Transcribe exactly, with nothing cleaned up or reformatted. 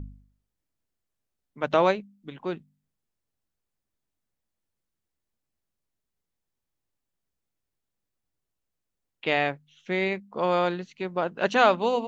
बताओ भाई, बिल्कुल। कैफे कॉलेज के बाद, अच्छा वो